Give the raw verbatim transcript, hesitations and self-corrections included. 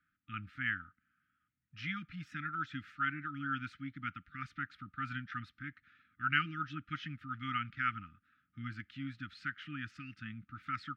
unfair. G O P senators who fretted earlier this week about the prospects for President Trump's pick are now largely pushing for a vote on Kavanaugh, who is accused of sexually assaulting Professor